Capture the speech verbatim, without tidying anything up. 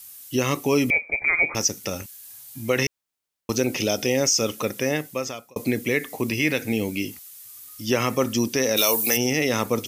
यहाँ कोई भी खा सकता है। बड़े भोजन खिलाते हैं, सर्व करते हैं, बस आपको अपनी प्लेट खुद ही रखनी होगी। यहाँ पर जूते अलाउड नहीं है। यहाँ पर